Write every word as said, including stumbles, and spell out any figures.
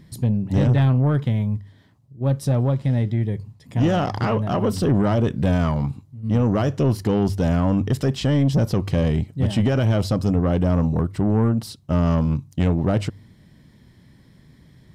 It's been head yeah. down working. What's uh, what can they do to, to kind yeah, of? Yeah, I, I would say write it down. Mm-hmm. You know, write those goals down. If they change, that's okay. Yeah. But you got to have something to write down and work towards. Um, you know, write your